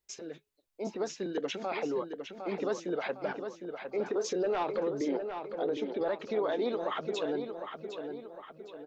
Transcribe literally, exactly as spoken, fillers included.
انت بس اللي بشوفها حلوه، انت بس اللي بحبها، انت بس اللي انا هرتبط بيها. انا شفت بنات كتير وقليل وما حبيتش انا